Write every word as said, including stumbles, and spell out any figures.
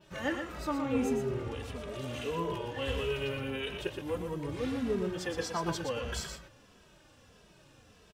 For some reason. Oh, wait, wait, wait, wait, wait. Run, run, run, run, run, run, run. Let's see how this works.